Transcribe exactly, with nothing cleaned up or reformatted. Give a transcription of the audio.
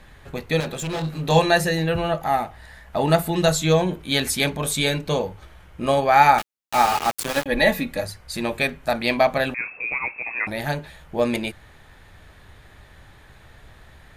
cuestiones. Entonces uno dona ese dinero a, a una fundación y el cien por ciento no va a acciones benéficas, sino que también va para el manejan o administran.